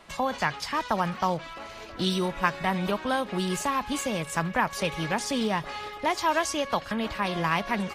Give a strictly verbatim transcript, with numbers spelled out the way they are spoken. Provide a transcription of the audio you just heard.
โทษจากชาติตะวันตก อี ยู ผลักดันยกเลิกวีซ่าพิเศษสำหรับเศรษฐีรัสเซียและชาวรัสเซียตกค้างในไทยหลายพัน